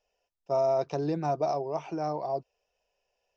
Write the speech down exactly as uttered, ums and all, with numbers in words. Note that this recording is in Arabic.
فكلمها بقى وراح لها وقعد